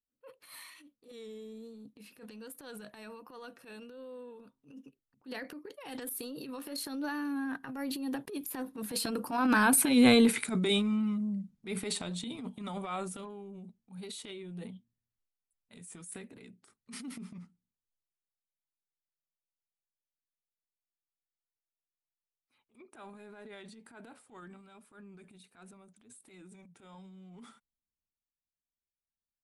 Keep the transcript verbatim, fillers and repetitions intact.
E, e fica bem gostoso. Aí eu vou colocando colher por colher, assim, e vou fechando a, a bordinha da pizza. Vou fechando com a massa e aí ele fica bem, bem fechadinho e não vaza o, o recheio daí. Esse é o segredo. Então, vai variar de cada forno, né? O forno daqui de casa é uma tristeza, então